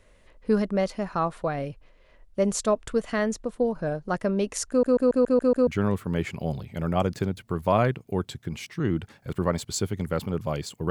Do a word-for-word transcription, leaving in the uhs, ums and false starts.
who had met her halfway, then stopped with hands before her like a meek school. General information only, and are not intended to provide or to construed as providing specific investment advice or